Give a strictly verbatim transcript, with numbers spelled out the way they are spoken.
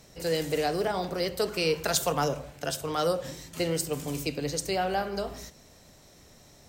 De envergadura, un proyecto que transformador, transformador de nuestro municipio. Les estoy hablando